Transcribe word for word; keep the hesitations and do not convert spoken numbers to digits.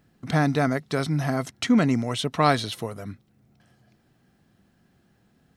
The pandemic doesn't have too many more surprises for them.